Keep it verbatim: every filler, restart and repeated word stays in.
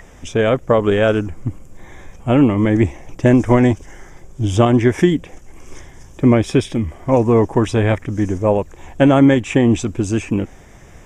Say I've probably added, I don't know, maybe ten, twenty Zanja feet to my system, although of course they have to be developed. And I may change the position